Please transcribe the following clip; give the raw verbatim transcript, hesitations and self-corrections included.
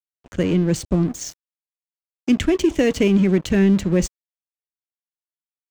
in response. In twenty thirteen, he returned to West